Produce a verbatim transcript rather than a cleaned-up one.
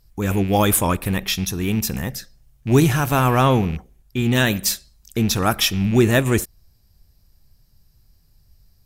we have a Wi-Fi connection to the internet. We have our own innate interaction with everything.